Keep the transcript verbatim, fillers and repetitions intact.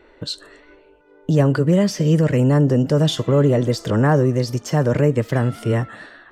Y aunque hubiera seguido reinando en toda su gloria el destronado y desdichado rey de Francia,